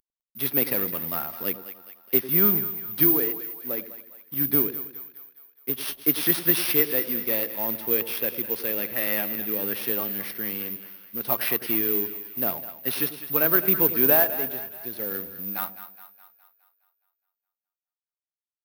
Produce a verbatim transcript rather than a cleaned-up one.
just makes everyone laugh. Like, if you do it, like, you do it. It's it's just the shit that you get on Twitch that people say, like, hey, I'm going to do all this shit on your stream. I'm going to talk shit to you. No. It's just whenever people do that, they just deserve not